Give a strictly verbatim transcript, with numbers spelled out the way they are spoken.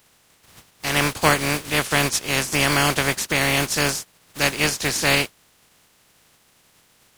An important difference is the amount of experiences, that is to say,